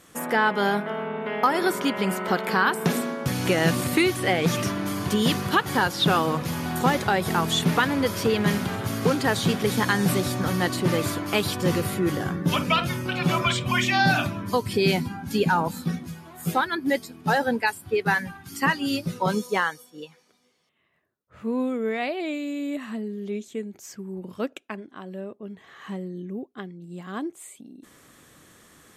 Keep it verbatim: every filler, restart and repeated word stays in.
Ausgabe eures Lieblingspodcasts Gefühlsecht, die Podcast-Show. Freut euch auf spannende Themen, unterschiedliche Ansichten und natürlich echte Gefühle. Und was sind bitte dumme Sprüche? Okay, die auch. Von und mit euren Gastgebern Tali und Janzi. Hooray! Hallöchen zurück an alle und hallo an Janzi.